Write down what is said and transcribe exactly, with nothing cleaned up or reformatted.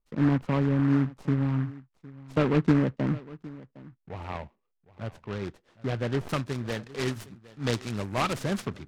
and that's all you'll need to um, start working with them. Wow, that's great. Yeah, that is something that is making a lot of sense for people.